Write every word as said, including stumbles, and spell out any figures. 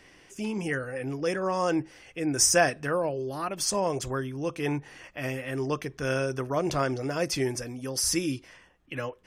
theme here, and later on in the set there are a lot of songs where you look in and, and look at the the run times on iTunes, and you'll see, you know,